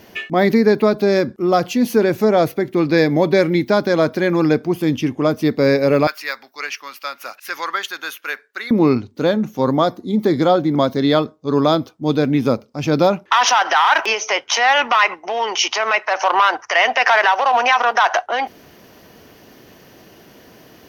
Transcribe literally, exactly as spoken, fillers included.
Mai întâi de toate, la ce se referă aspectul de modernitate la trenurile puse în circulație pe relația București-Constanța? Se vorbește despre primul tren format integral din material rulant modernizat. Așadar? Așadar, este cel mai bun și cel mai performant tren pe care l-a avut România vreodată. În